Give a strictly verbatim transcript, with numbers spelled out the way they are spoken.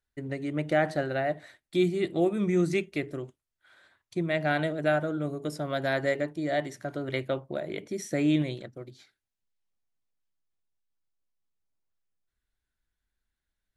जिंदगी में क्या चल रहा है, कि वो भी म्यूजिक के थ्रू, कि मैं गाने बजा रहा हूँ, लोगों को समझ आ जाएगा कि यार इसका तो ब्रेकअप हुआ है, ये चीज सही नहीं है थोड़ी।